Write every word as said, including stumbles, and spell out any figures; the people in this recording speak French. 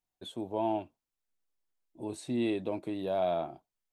Souvent aussi, donc il y a